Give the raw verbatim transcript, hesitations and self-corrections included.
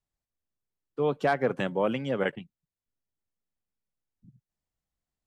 तो क्या करते हैं, बॉलिंग या बैटिंग?